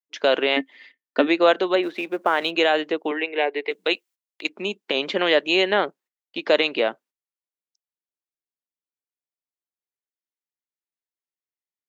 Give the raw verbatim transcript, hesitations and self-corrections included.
कर रहे हैं। कभी कभार तो भाई उसी पे पानी गिरा देते, कोल्ड ड्रिंक गिरा देते। भाई इतनी टेंशन हो जाती है ना कि करें क्या।